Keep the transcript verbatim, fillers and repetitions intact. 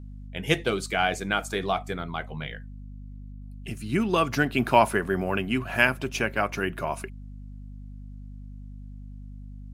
and hit those guys and not stay locked in on Michael Mayer. If you love drinking coffee every morning, you have to check out Trade Coffee.